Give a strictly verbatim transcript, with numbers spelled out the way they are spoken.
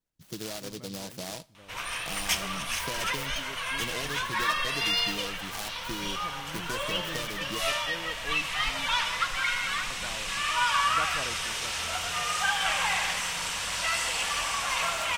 figure out everything else out. Um, so I think in order to get ahead of these deals, you have to, before getting started, get... That's what I think.